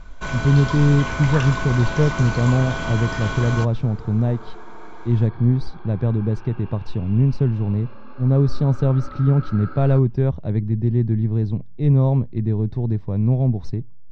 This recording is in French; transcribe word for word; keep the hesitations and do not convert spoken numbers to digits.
On peut noter plusieurs ruptures de stock, notamment avec la collaboration entre Nike et Jacquemus. La paire de baskets est partie en une seule journée. On a aussi un service client qui n'est pas à la hauteur, avec des délais de livraison énormes et des retours des fois non remboursés.